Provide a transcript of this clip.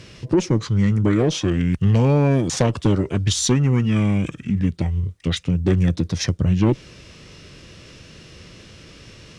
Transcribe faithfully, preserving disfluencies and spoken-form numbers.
Вопрос, в общем, я не боялся, и... но фактор обесценивания или там то, что да нет, это все пройдет,